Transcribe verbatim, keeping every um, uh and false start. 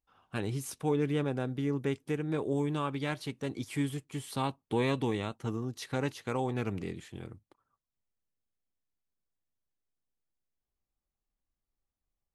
Hani hiç spoiler yemeden bir yıl beklerim ve o oyunu abi gerçekten iki yüz üç yüz saat doya doya tadını çıkara çıkara oynarım diye düşünüyorum.